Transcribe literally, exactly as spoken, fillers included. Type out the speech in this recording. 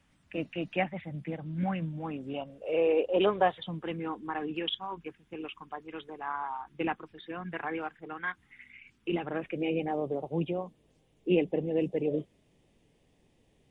que, que, que hace sentir muy, muy bien. Eh, el Ondas es un premio maravilloso que ofrecen los compañeros de la, de la profesión de Radio Barcelona y la verdad es que me ha llenado de orgullo y el premio del periodista